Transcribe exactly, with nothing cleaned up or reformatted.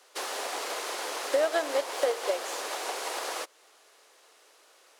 Höre mit Feldtext.